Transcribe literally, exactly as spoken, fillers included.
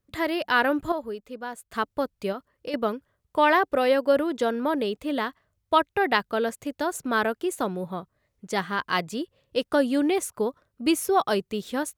ଠାରେ ଆରମ୍ଭ ହୋଇଥିବା ସ୍ଥାପତ୍ୟ ଏବଂ କଳା ପ୍ରୟୋଗରୁ ଜନ୍ମ ନେଇଥିଲା ପଟ୍ଟଡାକଲସ୍ଥିତ ସ୍ମାରକୀ ସମୂହ, ଯାହା ଆଜି ଏକ ୟୁନେସ୍କୋ ବିଶ୍ୱ ଐତିହ୍ୟ